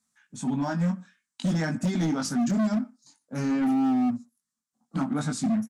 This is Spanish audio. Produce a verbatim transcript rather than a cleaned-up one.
el segundo año. Kylian Tilly iba a ser junior, eh, no, iba a ser senior.